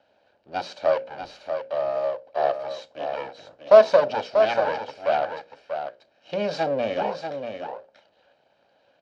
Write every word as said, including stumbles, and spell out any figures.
this type of this type of office space. Plus, I'll just reiterate the fact, he's in New York. He's in New York.